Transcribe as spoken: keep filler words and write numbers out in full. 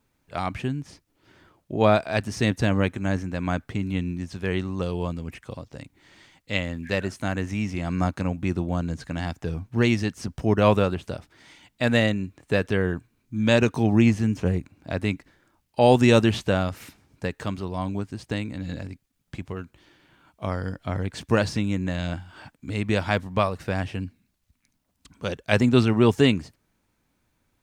options, while at the same time recognizing that my opinion is very low on the what you call it thing, and that it's not as easy. I'm not going to be the one that's going to have to raise it, support all the other stuff, and then that there are medical reasons, right? I think all the other stuff that comes along with this thing, and I think people are are, are expressing in uh, maybe a hyperbolic fashion, but I think those are real things.